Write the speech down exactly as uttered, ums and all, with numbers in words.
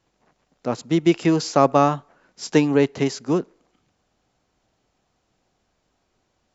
Does B B Q Sambal Sting Ray taste good?